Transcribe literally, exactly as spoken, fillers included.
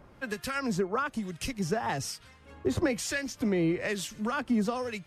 determines that Rocky would kick his ass. This makes sense to me, as Rocky has already